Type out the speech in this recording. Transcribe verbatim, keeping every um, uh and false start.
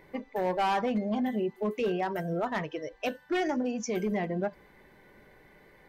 പോകാതെ ഇങ്ങനെ റീപോർട്ട് ചെയ്യാമെന്നതാണ് കാണിക്കുന്നത്. എപ്പോഴും നമ്മൾ ഈ ചെടി നടുമ്പോൾ